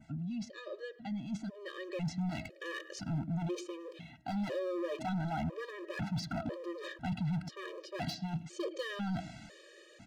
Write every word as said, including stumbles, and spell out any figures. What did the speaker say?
of use out of them, and it is something that I'm going to look at sort of releasing a little way down the line when I'm back from Scotland and I can have time to actually sit down